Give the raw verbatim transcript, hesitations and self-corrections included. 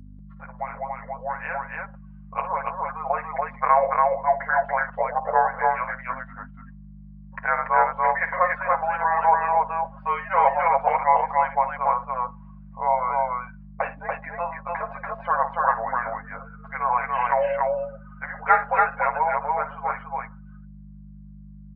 Like, what, what, what, what, yeah, yeah. That's what, that's what, like, like, I don't, I don't, I don't care, like, like, like, the power goes on any other character. And it's, uh, so, yeah, kind of, kind of, believe around all now. So, you know, you know, I'm talking about, like, but, uh, uh, I think, you know, the cuts, the cuts are not, are not going away yet. It's gonna, like, show, if you guys play this demo, eventually, like,